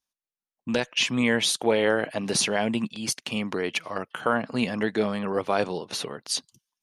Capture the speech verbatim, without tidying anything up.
Lechmere Square and the surrounding East Cambridge are currently undergoing a revival of sorts.